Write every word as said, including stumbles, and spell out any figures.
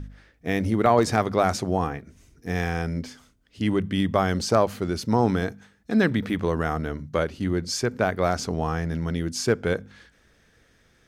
and he would always have a glass of wine, and he would be by himself for this moment, and there'd be people around him, but he would sip that glass of wine, and when he would sip it,